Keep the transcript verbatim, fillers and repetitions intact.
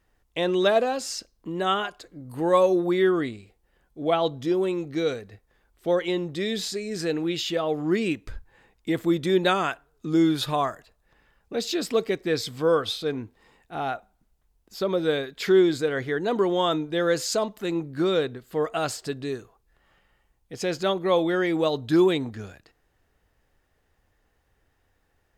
And let us not grow weary while doing good, for in due season we shall reap if we do not lose heart. Let's just look at this verse and uh, some of the truths that are here. Number one, there is something good for us to do. It says, don't grow weary while doing good.